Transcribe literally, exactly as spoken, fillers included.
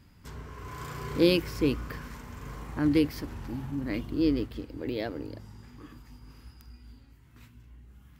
एक से एक आप देख सकते हैं। राइट, ये देखिए, बढ़िया बढ़िया।